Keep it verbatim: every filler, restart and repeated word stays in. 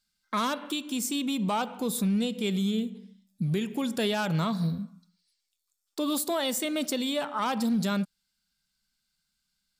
आपकी किसी भी बात को सुनने के लिए बिल्कुल तैयार ना हो। तो दोस्तों ऐसे में चलिए आज हम जानते